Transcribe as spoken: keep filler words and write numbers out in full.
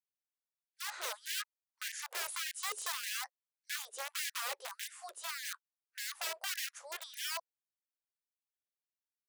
你好呀，我是快送机器人，我已经到达了点位附近了，麻烦过来处理哦。